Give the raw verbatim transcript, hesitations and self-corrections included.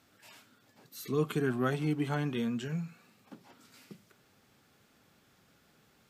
It's located right here behind the engine.